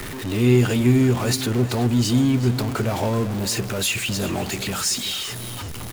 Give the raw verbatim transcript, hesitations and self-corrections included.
Les rayures restent longtemps visibles tant que la robe ne s'est pas suffisamment éclaircie.